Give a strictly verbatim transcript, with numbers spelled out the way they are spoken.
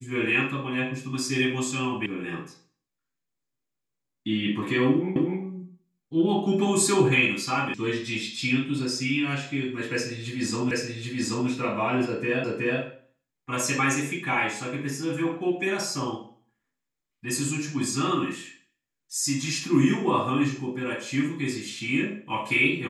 violento, a mulher costuma ser emocionalmente violenta. E porque um, um, um ocupa o seu reino, sabe? Dois distintos, assim, eu acho que uma espécie de divisão, uma espécie de divisão dos trabalhos até, até para ser mais eficaz. Só que precisa haver uma cooperação. Nesses últimos anos, se destruiu o arranjo cooperativo que existia, ok?